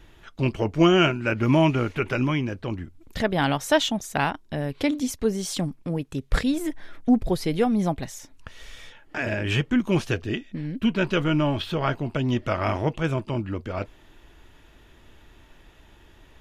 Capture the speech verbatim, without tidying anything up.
Contrepoint de la demande totalement inattendue. Très bien. Alors, sachant ça, euh, quelles dispositions ont été prises ou procédures mises en place ? euh, J'ai pu le constater. Mmh. Tout intervenant sera accompagné par un représentant de l'opérateur.